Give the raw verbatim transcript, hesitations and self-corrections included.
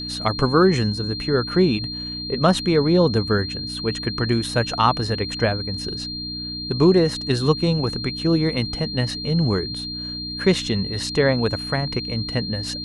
are perversions of the pure creed, it must be a real divergence which could produce such opposite extravagances. The Buddhist is looking with a peculiar intentness inwards. The Christian is staring with a frantic intentness